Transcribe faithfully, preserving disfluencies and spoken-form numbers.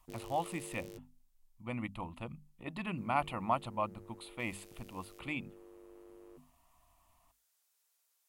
As Halsey said, when we told him, it didn't matter much about the cook's face if it was clean.